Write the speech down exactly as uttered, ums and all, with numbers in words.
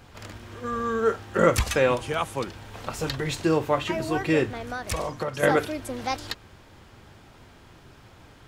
Fail. Be careful. I said be still before I shoot I this little kid. Oh god damn it.